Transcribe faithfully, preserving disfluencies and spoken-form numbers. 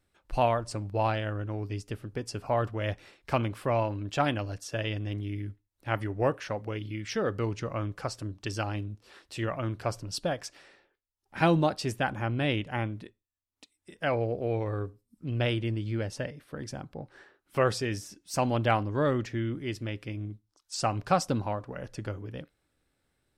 parts and wire and all these different bits of hardware coming from China, let's say, and then you have your workshop where you, sure, build your own custom design to your own custom specs. How much is that handmade and or, or made in the U S A, for example, versus someone down the road who is making some custom hardware to go with it?